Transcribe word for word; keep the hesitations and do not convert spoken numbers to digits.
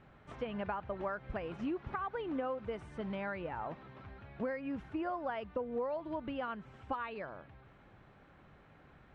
about the workplace. You probably know this scenario where you feel like the world will be on fire